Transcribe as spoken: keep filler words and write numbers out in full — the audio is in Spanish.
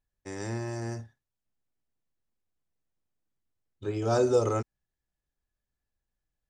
Eh, Rivaldo Ronaldo.